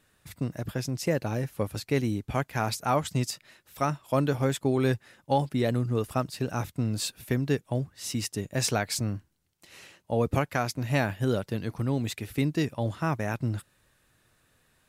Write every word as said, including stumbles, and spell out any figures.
At præsentere dig for forskellige podcast-afsnit fra Rønde Højskole, og vi er nu nået frem til aftenens femte og sidste af slagsen. Og podcasten her hedder Den Økonomiske Finte og har været en